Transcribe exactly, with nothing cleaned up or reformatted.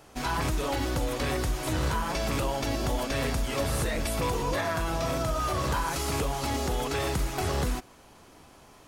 I don't want it, I don't want it, your sex for now. I don't want it.